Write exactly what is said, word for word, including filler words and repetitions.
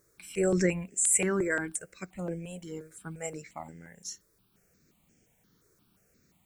fielding sale yards a popular medium for many farmers.